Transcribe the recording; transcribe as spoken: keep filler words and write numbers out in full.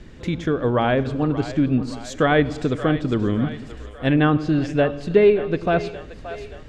Teacher arrives, one of the students strides to the front of the room and announces that today the class